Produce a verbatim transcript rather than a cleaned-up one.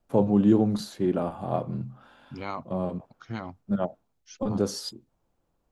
Formulierungsfehler haben. Ja, Ähm, okay. ja. Und Spannend. das